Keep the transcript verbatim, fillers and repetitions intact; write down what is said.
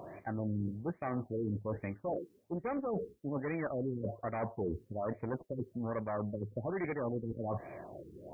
I mean, this sounds very interesting. So, in terms of you know getting your early adopters, right? So let's talk more about that. So, how did you get your early adopters?